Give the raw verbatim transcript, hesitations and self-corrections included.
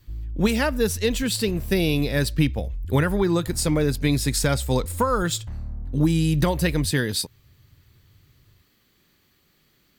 We have this interesting thing as people. Whenever we look at somebody that's being successful, at first, we don't take them seriously.